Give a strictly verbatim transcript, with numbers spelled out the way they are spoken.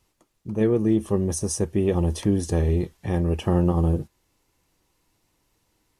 They would leave for Mississippi on a Tuesday and return on a